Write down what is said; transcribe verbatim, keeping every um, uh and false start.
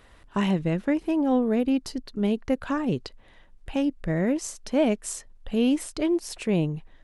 I have everything all ready to make the kite. Paper, sticks, paste, and string.